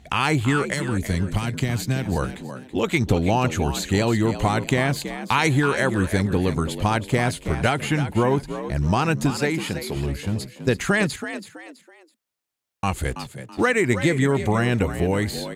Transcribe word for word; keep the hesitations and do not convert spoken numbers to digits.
I Hear Everything Podcast Network. Looking to launch or scale your podcast? I Hear Everything delivers podcast production, growth, and monetization solutions that transfer profit. Ready to give your brand a voice?